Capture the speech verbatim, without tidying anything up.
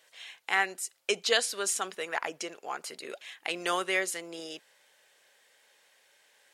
And it just was something that I didn't want to do. I know there's a need.